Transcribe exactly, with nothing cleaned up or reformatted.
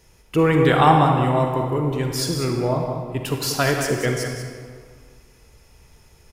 During the Armagnac-Burgundian Civil War he took sides against